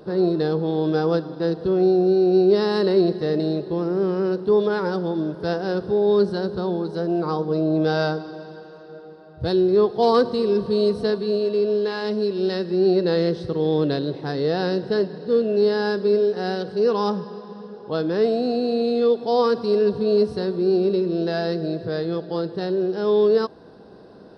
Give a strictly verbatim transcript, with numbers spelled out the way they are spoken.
له مودة يا ليتني كنت معهم فأفوز فوزا عظيما. فليقاتل في سبيل الله الذين يشرون الحياة الدنيا بالآخرة ومن يقاتل في سبيل الله فيقتل أو يقتل